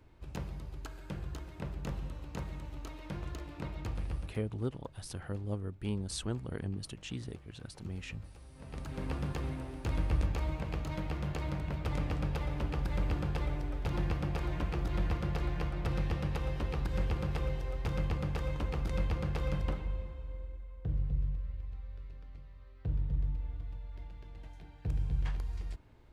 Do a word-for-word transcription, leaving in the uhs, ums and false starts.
Cared little as to her lover being a swindler in Mister Cheesacre's estimation.